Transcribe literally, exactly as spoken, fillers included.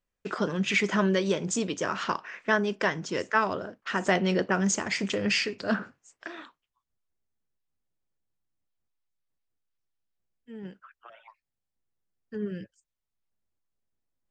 可能只是他们的演技比较好，让你感觉到了他在那个当下是真实的。嗯嗯